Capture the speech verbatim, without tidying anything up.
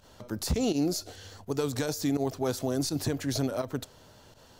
upper teens with those gusty northwest winds and temperatures in the upper